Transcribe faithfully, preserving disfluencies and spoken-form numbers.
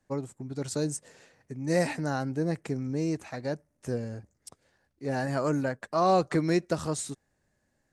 برضه في كمبيوتر ساينس، ان احنا عندنا كمية حاجات. آه، يعني هقول لك اه كمية تخصص